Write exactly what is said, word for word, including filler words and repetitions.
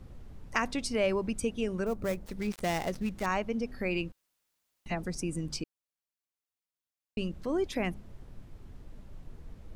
After today, we'll be taking a little break to reset as we dive into creating content for season two. Being fully transparent.